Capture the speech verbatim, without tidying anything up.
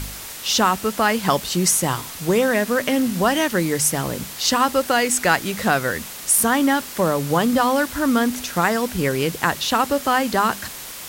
Shopify helps you sell wherever and whatever you're selling. Shopify's got you covered. Sign up for a one dollar per month trial period at Shopify dot com.